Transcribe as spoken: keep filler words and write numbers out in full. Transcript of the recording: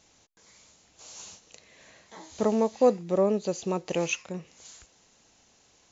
промокод бронза смотрешка